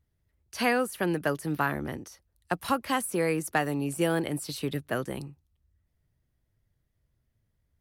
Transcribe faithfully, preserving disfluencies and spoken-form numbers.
Tales from the Built Environment, a podcast series by the New Zealand Institute of Building.